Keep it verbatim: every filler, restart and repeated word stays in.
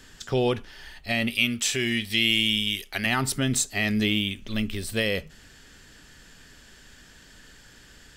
Discord and into the announcements, and the link is there.